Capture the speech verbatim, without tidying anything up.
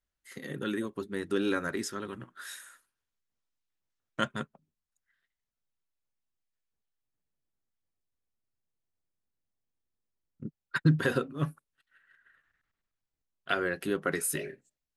Eh, no le digo, pues me duele la nariz o algo, ¿no? El pedo, ¿no? A ver, aquí me aparece.